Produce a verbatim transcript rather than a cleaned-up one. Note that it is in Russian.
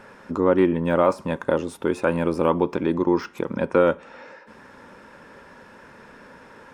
говорили не раз, мне кажется, то есть они разработали игрушки. Это